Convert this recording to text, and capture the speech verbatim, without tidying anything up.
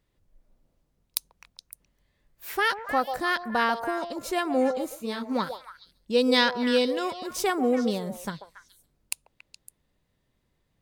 Fa kɔka baako nkyɛmu nsia ho a, yenya mmienu nkyɛmu mmiɛnsa.